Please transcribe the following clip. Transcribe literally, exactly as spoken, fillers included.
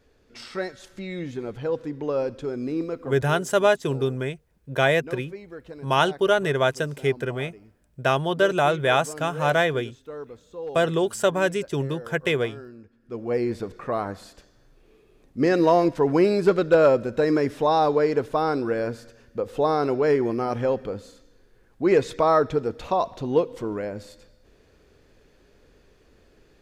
विधानसभा चूंडुनि में गायत्री मालपुरा निर्वाचन खेत्र में दामोदर लाल व्यास खां हाराए वई, पर लोकसभा जी चूंडूं खटे वई। Men long for wings of a dove that they may fly away to find rest, but flying away will not help us. We aspire to the top to look for rest.